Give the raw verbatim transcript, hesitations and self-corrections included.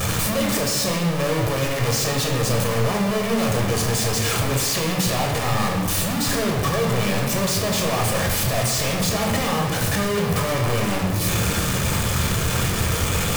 Make the same no-brainer decision as over one million other businesses with Stamps dot com. Use code PROGRAM for a special offer. That's Stamps dot com, code PROGRAM.